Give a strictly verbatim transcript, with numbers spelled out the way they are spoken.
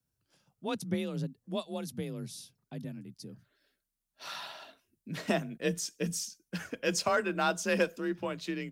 What's Baylor's what what is Baylor's identity to? Man, it's it's it's hard to not say a three-point shooting